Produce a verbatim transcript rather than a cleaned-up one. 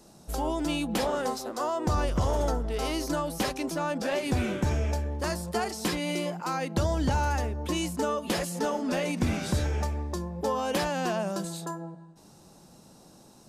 Fool me once, I'm on my own. There is no second time, baby. That's that shit, I don't lie. Please no, yes, no, maybes. What else?